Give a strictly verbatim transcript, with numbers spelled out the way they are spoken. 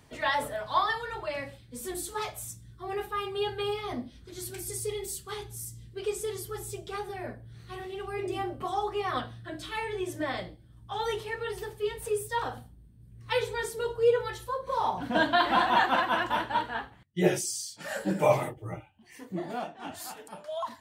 dress, and all I want to wear is some sweats. I want to find me a man that just wants to sit in sweats. We can sit in sweats together. I don't need to wear a damn ball gown. I'm tired of these men. All they care about is the fancy stuff. I just want to smoke weed and watch football. Yes, Barbara.